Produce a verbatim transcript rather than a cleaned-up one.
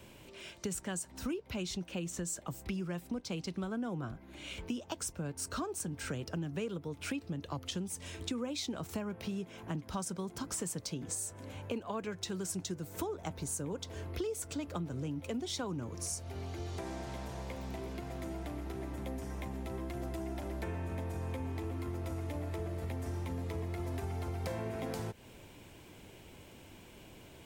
discuss three patient cases of B R A F-mutated melanoma. The experts concentrate on available treatment options, duration of therapy, and possible toxicities. In order to listen to the full episode, please click on the link in the show notes.